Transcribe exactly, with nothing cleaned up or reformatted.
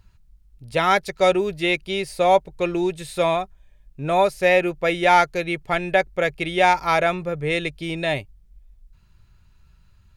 जाँच करू जे की शॉपक्लूज सँ नओ सए रुपैआक रिफन्डक प्रक्रिया आरभ्भ भेल की नहि?